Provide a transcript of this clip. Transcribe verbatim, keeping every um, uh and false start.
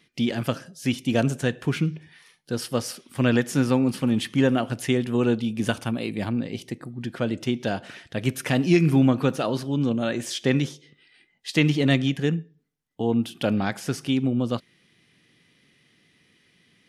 die einfach sich die ganze Zeit pushen. Das, was von der letzten Saison uns von den Spielern auch erzählt wurde, die gesagt haben, ey, wir haben eine echte gute Qualität da. Da gibt's kein irgendwo mal kurz ausruhen, sondern da ist ständig, ständig Energie drin. Und dann mag es das geben, wo man sagt,